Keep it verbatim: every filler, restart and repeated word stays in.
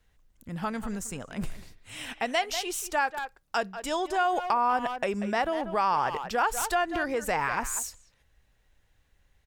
and hung him from the ceiling. And then she stuck a dildo on a metal rod just under his ass